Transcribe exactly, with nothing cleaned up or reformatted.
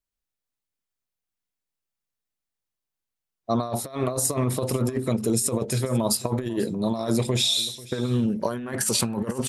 انا فعلا اصلا الفتره دي كنت لسه بتفق مع اصحابي ان انا عايز اخش فيلم اي ماكس عشان ما اجربش